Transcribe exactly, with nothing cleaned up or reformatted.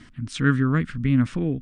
and serve you right for being a fool.